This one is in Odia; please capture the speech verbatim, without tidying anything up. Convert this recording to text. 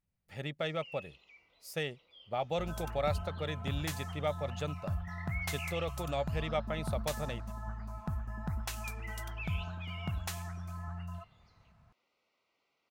ଫେରିପାଇବା ପରେ, ସେ ବାବରଙ୍କୁ ପରାସ୍ତ କରି ଦିଲ୍ଲୀ ଜିତିବା ପର୍ଯ୍ୟନ୍ତ ଚିତ୍ତୋରକୁ ନଫେରିବା ପାଇଁ ଶପଥ ନେଇଥିଲେ ।